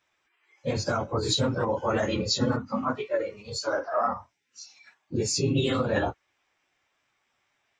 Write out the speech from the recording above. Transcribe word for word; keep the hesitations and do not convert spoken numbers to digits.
Esa oposición provocó la dimisión automática del ministro de Trabajo, Licinio de la